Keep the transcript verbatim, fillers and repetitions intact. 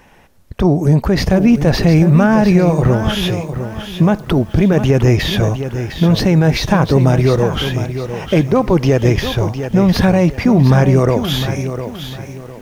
Tu in questa vita sei Mario Rossi, ma tu prima di adesso non sei mai stato Mario Rossi e dopo di adesso non sarai più Mario Rossi.